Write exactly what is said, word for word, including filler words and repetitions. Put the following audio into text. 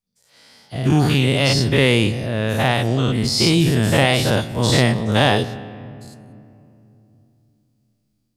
Doe U S B vijfhonderdzevenenvijftig procent uit.